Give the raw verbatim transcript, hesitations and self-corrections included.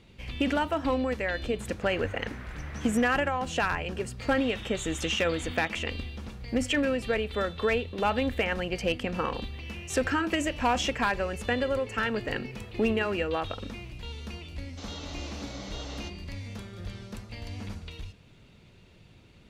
He'd love a home where there are kids to play with him. He's not at all shy and gives plenty of kisses to show his affection. Mister Moo is ready for a great, loving family to take him home. So come visit Paws Chicago and spend a little time with him. We know you'll love him.